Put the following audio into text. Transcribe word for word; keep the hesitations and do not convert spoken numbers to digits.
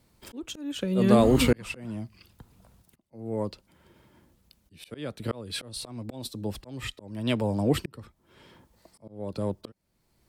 Лучшее решение. Да, лучшее решение. Вот. И все, я отыграл. И самый бонус был в том, что у меня не было наушников. Вот, я вот